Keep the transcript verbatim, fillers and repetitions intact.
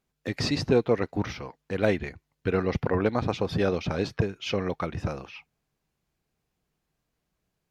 Existe otro recurso, el aire, pero los problemas asociados a este son localizados.